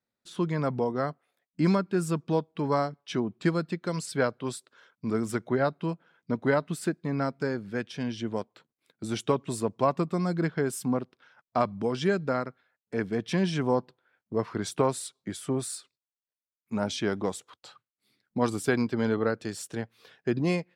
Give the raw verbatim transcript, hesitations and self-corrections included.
слуги на Бога, имате за плод това, че отивате към святост, за която, на която сетнината е вечен живот. Защото заплатата на греха е смърт, а Божия дар е вечен живот в Христос Исус, нашия Господ. Може да седнете, мили братя и сестри. Едни